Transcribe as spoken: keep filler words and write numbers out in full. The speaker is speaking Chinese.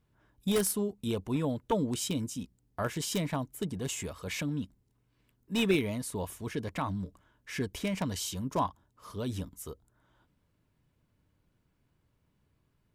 耶稣也不用动物献祭，而是献上自己的血和生命。利未人所服侍的帐幕是天上的形状和影子。